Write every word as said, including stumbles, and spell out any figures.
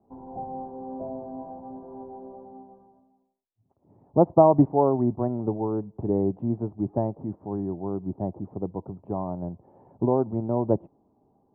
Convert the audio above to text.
Let's bow before we bring the word today. Jesus, we thank you for your word. We thank you for the book of John. And Lord, we know that